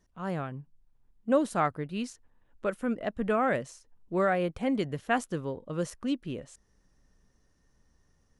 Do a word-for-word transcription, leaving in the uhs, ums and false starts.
Ion: No, Socrates, but from Epidaurus, where I attended the festival of Asclepius.